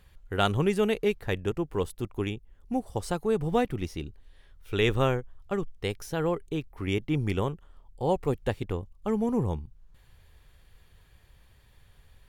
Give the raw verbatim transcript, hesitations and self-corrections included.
ৰান্ধনীজনে এই খাদ্যটো প্ৰস্তুত কৰি মোক সঁচাকৈয়ে ভবাই তুলিছিল। ফ্লেভাৰ আৰু টেক্সাৰৰ এই ক্ৰিয়েটিভ মিলন অপ্ৰত্যাশিত আৰু মনোৰম।